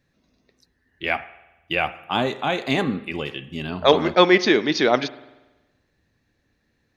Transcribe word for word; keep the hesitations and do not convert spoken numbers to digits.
Yeah. Yeah. I, I am elated, you know? Oh, uh, oh, me too. Me too. I'm just,